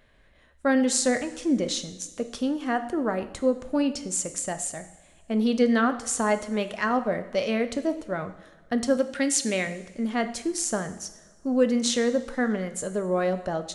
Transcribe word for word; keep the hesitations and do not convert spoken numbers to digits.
For under certain conditions, the king had the right to appoint his successor, and he did not decide to make Albert the heir to the throne until the prince married and had two sons who would ensure the permanence of the royal Belgium.